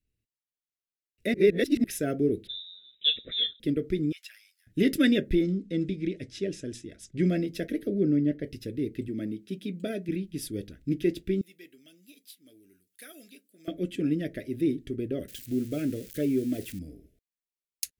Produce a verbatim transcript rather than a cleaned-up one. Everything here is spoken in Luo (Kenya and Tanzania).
E dachik sa aboro kendo piny ng'ich ahinya. Liet manie piny en digri achiel Celsius. Jumani chakre kawuono nyaka tich adek jumani kik ibagri gi sweta nikech piny dhi bedo mang'ich mawuololo. Ka onge kuma ochuno ni nyaka idhi to bed ot, bul bando ka iyo mach moo.